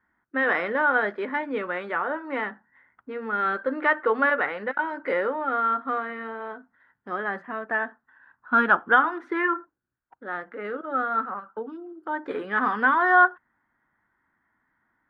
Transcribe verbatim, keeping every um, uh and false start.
Mấy bạn đó chị thấy nhiều bạn giỏi lắm nha, nhưng mà tính cách của mấy bạn đó, kiểu, ơ, hơi, ơ, gọi là, sao ta, hơi độc đoán xíu, là, kiểu, ơ, họ cũng có chuyện là họ nói á.